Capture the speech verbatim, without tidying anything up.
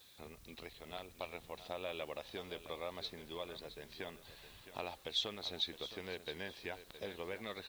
regional para reforzar la elaboración de programas individuales de atención a las personas en situación de dependencia, el Gobierno regional